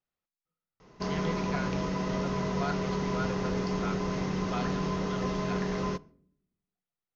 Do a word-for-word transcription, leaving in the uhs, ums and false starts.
Gli americani non avevano fatto schivare per lo Stato, sbagliano con la logica.